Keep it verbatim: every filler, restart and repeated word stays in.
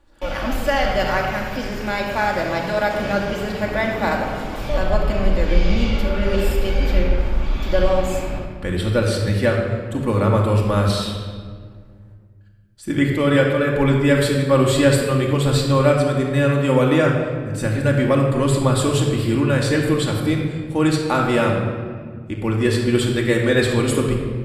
I'm sad that I can't visit my father. My daughter cannot visit her grandfather. But what can we do? We need to really stick to, to the laws. Περισσότερα στη συνέχεια του προγράμματος μας. Στη Βικτόρια, τώρα η πολιτεία αύξησε την παρουσία αστυνομικών στα σύνορά της με τη Νέα Νότια Ουαλία, με τις αρχές να επιβάλλουν πρόστιμα σε όσους επιχειρούν να εισέλθουν σε αυτήν χωρίς άδεια. Η πολιτεία συμπλήρωσε δέκα ημέρες χωρίς τοπική